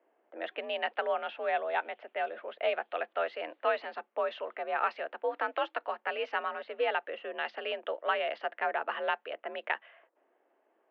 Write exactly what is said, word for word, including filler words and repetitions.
Myöskin niin, että luonnonsuojelu ja metsäteollisuus eivät ole toisiin, toisensa poissulkevia asioita. Puhutaan tuosta kohta lisää. Mä haluaisin vielä pysyä näissä lintulajeissa, että käydään vähän läpi, että mikä